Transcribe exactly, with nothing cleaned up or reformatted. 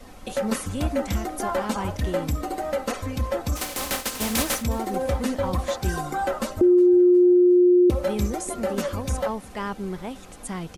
Ich muss jeden Tag zur Arbeit gehen. Er muss morgen früh aufstehen. Wir müssen die Hausaufgaben rechtzeitig